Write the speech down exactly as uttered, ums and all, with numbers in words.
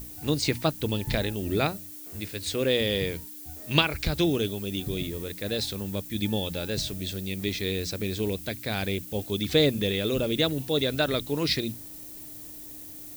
non si è fatto mancare nulla, un difensore marcatore come dico io, perché adesso non va più di moda, adesso bisogna invece sapere solo attaccare e poco difendere. Allora vediamo un po' di andarlo a conoscere in